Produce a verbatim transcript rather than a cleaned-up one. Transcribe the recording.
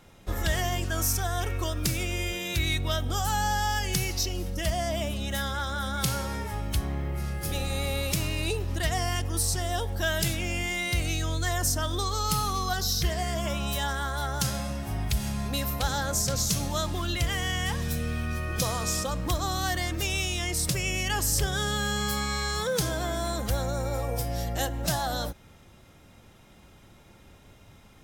Vem dançar comigo a noite inteira, me entrega o seu carinho nessa lua cheia, me faça sua mulher, nosso amor é minha inspiração, é pra